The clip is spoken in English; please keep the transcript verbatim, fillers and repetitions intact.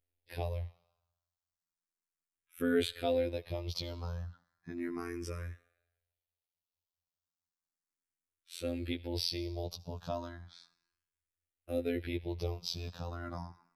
color. First color that comes to your mind, in your mind's eye. Some people see multiple colors. Other people don't see a color at all.